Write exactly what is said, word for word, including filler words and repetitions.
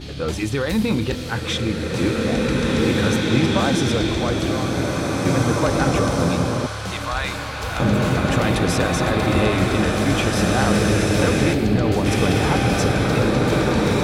Those. Is there anything we can actually do? Because these prices are quite strong. They're quite natural. I mean, if I um, I'm trying to assess how to behave in a future scenario, I don't really know what's going to happen to them.